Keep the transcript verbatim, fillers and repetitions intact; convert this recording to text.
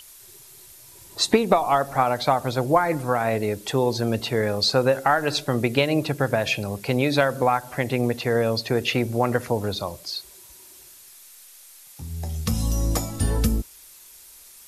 Speedball Art Products offers a wide variety of tools and materials so that artists from beginning to professional can use our block printing materials to achieve wonderful results.